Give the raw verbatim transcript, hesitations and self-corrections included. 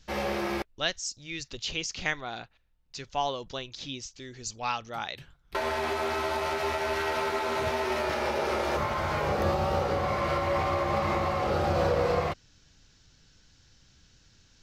Let's use the chase camera to follow Blaine Keyes through his wild ride.